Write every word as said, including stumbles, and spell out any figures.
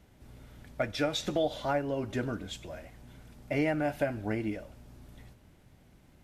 Adjustable high-low dimmer display, A M F M radio,